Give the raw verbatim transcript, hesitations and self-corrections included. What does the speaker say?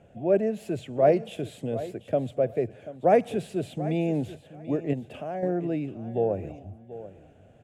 What is this righteousness that comes by faith? Righteousness means we're entirely loyal.